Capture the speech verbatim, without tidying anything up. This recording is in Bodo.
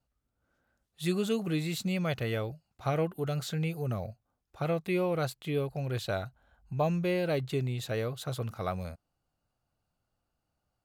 जिगुजौ ब्रैजिस्नि मायथाइयाव भारत उदांस्रीनि उनाव भारतीय राष्ट्रीय कांग्रेसआ बॉम्बे राज्योनि सायाव सासन खालामो।